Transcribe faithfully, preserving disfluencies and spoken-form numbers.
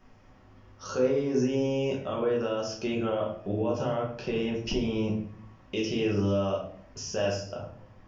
He then avoids shallow water, keeping it safe.